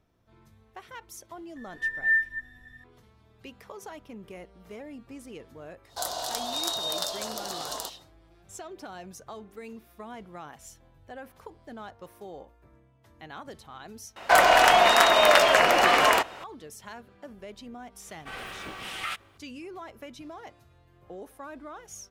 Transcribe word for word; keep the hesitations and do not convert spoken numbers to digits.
Perhaps on your lunch break. Because I can get very busy at work, I usually bring my lunch. Sometimes I'll bring fried rice that I've cooked the night before, and other times I'll just have a Vegemite sandwich. Do you like Vegemite or fried rice?